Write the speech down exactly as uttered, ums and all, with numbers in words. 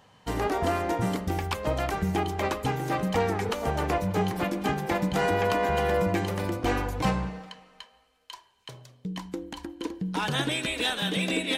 Ananini, ananini,